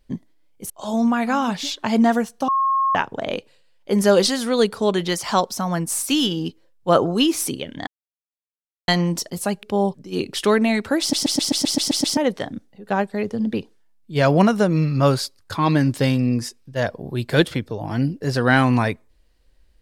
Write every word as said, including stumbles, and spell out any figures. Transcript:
It's, oh my gosh, I had never thought that way. And so it's just really cool to just help someone see what we see in them. And it's like people, the extraordinary person side of them, who God created them to be. Yeah, one of the most common things that we coach people on is around like